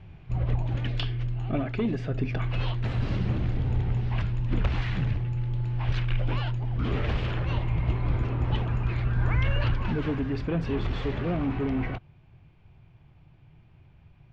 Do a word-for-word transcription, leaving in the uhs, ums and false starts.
Voilà, كاين لسه تلتا. Dopo degli esperienze io sto sotto, non volevo giocare.